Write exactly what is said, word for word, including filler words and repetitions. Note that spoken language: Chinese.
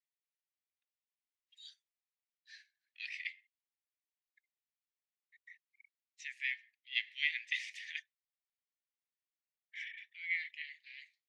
OK。其实也也不会很简单。OK OK，来。